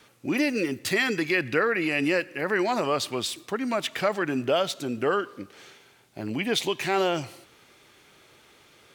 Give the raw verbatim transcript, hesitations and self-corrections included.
We didn't intend to get dirty, and yet every one of us was pretty much covered in dust and dirt, and, and we just looked kind of